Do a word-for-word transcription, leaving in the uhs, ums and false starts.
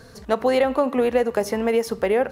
No pudieron concluir la educación media superior